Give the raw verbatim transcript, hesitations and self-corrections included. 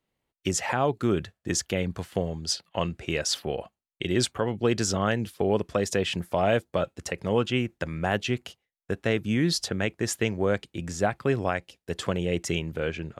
is how good this game performs on P S four. It is probably designed for the PlayStation five, but the technology, the magic that they've used to make this thing work exactly like the twenty eighteen version